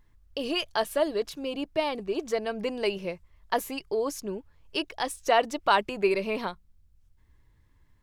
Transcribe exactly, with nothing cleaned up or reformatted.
ਇਹ ਅਸਲ ਵਿੱਚ ਮੇਰੀ ਭੈਣ ਦੇ ਜਨਮਦਿਨ ਲਈ ਹੈ। ਅਸੀਂ ਉਸ ਨੂੰ ਇੱਕ ਅਸਚਰਜ ਪਾਰਟੀ ਦੇ ਰਹੇ ਹਾਂ।